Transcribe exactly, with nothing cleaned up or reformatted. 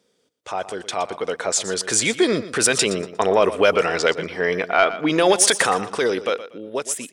popular topic with our customers, because you've been presenting on a lot of webinars I've been hearing. Uh, we know what's to come, clearly, but what's the